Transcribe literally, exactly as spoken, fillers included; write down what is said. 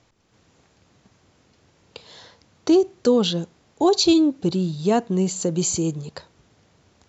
ты тоже очень приятный собеседник